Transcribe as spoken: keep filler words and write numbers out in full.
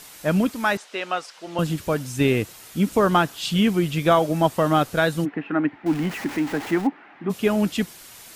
é muito mais temas, como a gente pode dizer, informativo e de alguma forma traz um questionamento político e pensativo, do que um tipo